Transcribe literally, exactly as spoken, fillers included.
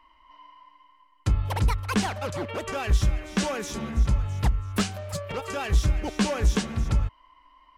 Дальше, больше. Дальше, больше.